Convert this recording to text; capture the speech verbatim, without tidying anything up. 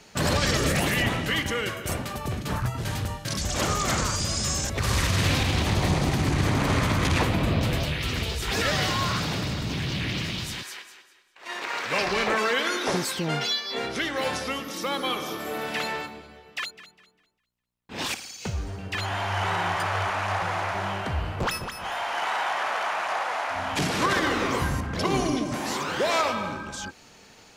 The winner is Zero Suit Samus.